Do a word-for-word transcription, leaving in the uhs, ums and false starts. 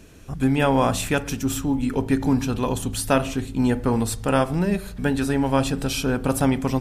aby miała świadczyć usługi opiekuńcze dla osób starszych i niepełnosprawnych. Będzie zajmowała się też pracami porządkowymi